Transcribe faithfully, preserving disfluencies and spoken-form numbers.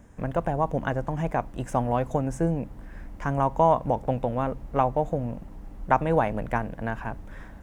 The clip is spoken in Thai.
มันก็แปลว่าผมอาจจะต้องให้กับอีกสองร้อยคนซึ่งทางเราก็บอกตรงๆว่าเราก็คงรับไม่ไหวเหมือนกันนะครับ